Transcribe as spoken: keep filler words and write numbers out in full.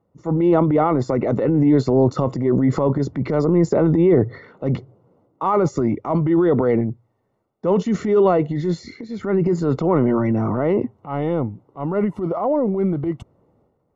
for me, I'm be honest, like at the end of the year, it's a little tough to get refocused because, I mean, it's the end of the year. Like, honestly, I'm be real, Brandon. Don't you feel like you're just you're just ready to get to the tournament right now, right? I am. I'm ready for the. I want to win the Big